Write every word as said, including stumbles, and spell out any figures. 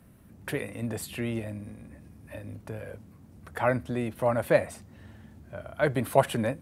trade and industry and, and uh, currently foreign affairs. Uh, I've been fortunate